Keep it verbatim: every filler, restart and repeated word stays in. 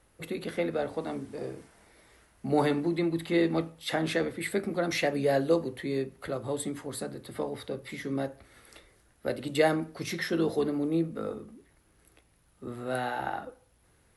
نکته‌ای که خیلی برای خودم مهم بود این بود که ما چند شب پیش فکر میکنم شب یلدا بود توی کلاب هاوس این فرصت اتفاق افتاد پیش اومد و دیگه جمع کوچیک شده و خودمونی و